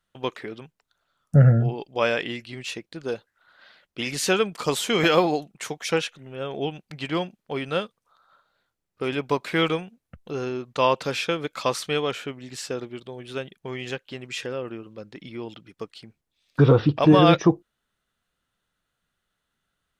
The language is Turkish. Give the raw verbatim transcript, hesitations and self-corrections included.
bakıyordum. Hı hı. O bayağı ilgimi çekti de. Bilgisayarım kasıyor ya. o- Çok şaşkınım ya. Oğlum giriyorum oyuna. Böyle bakıyorum e, dağa taşa ve kasmaya başlıyor bilgisayarı birden. O yüzden oynayacak yeni bir şeyler arıyorum ben de. İyi oldu bir bakayım. Grafikleri de Ama çok